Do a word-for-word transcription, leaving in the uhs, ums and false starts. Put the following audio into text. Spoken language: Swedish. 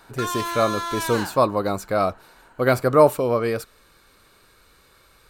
till siffran uppe i Sundsvall var ganska, var ganska bra för vad vi är.